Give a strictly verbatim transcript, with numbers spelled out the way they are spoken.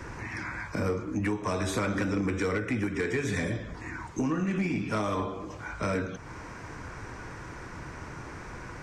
जो पाकिस्तान के अंदर मेजॉरिटी जो जजेस हैं उन्होंने भी आ, आ,